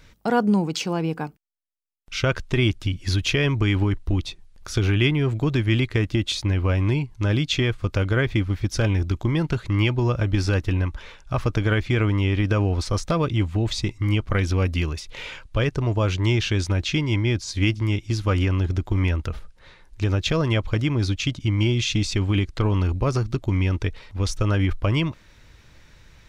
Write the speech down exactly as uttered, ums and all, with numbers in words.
родного человека. Шаг третий. Изучаем боевой путь. К сожалению, в годы Великой Отечественной войны наличие фотографий в официальных документах не было обязательным, а фотографирование рядового состава и вовсе не производилось. Поэтому важнейшее значение имеют сведения из военных документов. Для начала необходимо изучить имеющиеся в электронных базах документы, восстановив по ним